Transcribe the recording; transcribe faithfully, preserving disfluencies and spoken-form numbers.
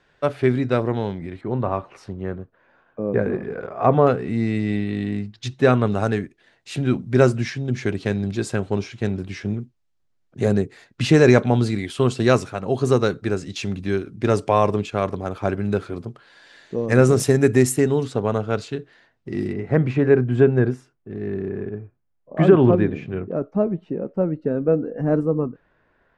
da fevri davranmamam gerekiyor. Onda haklısın yani. Yani Aha. e, ama e, ciddi anlamda hani şimdi biraz düşündüm şöyle kendimce, sen konuşurken de düşündüm. Yani bir şeyler yapmamız gerekiyor. Sonuçta yazık, hani o kıza da biraz içim gidiyor. Biraz bağırdım çağırdım, hani kalbini de kırdım. En Doğru azından doğru. senin de desteğin olursa bana karşı e, hem bir şeyleri düzenleriz. E, güzel Abi olur diye tabii düşünüyorum. ya tabii ki ya tabii ki yani ben her zaman